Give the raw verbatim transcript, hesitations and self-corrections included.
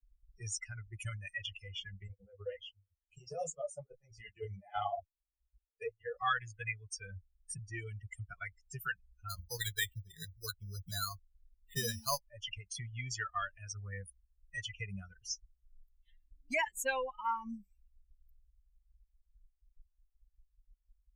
is kind of becoming that education and being a liberation. Can you tell us about some of the things you're doing now that your art has been able to, to do and to combat, like different um, organizations that you're working with now to help educate, to use your art as a way of educating others? Yeah, so um,